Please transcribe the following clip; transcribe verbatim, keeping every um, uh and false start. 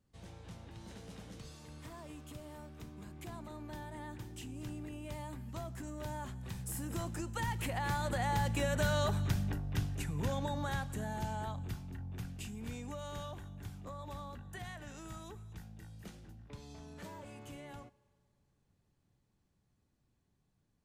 背景わがままな君へ僕はすごくバカだけど今日もまた君を思ってる。背景